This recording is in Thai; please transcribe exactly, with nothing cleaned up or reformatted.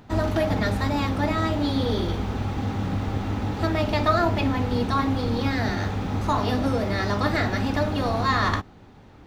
ลองคุยกับนักแสดงก็ได้นี่ทำไมแกต้องเอาเป็นวันนี้ตอนนี้อ่ะของอย่างอื่นนะเราก็หามาให้ต้องเยอะอ่ะ